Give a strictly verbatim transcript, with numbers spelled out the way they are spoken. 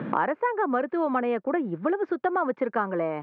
அரசாங்க மருத்துவமனைய கூட இவ்வளவு சுத்தமா வச்சிருக்காங்களே.